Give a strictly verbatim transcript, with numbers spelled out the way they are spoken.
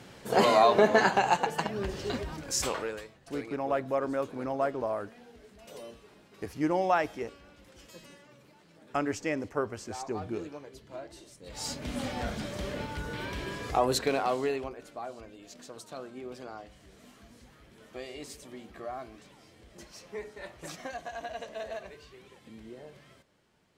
It's not really. We, we don't like buttermilk and we don't like lard. If you don't like it, understand the purpose is still good. I really wanted to purchase this. I was gonna, I really wanted to buy one of these because I was telling you, wasn't I? But it is three grand. Yeah.